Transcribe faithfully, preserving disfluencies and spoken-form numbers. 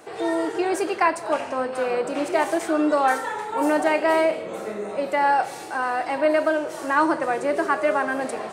তো কিউরিওসিটি কাজ করতো যে জিনিসটা এত সুন্দর, অন্য জায়গায় এটা অ্যাভেলেবল নাও হতে পারে যেহেতু হাতের বানানো জিনিস।